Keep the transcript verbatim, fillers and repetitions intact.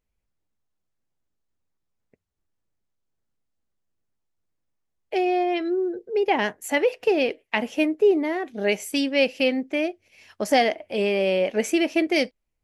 Eh, mira, ¿sabés que Argentina recibe gente, o sea, eh, recibe gente